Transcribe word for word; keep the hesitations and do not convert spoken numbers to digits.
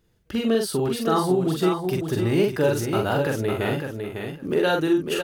भी मैं सोचता हूँ मुझे कितने कर्ज अदा करने हैं, मेरा दिल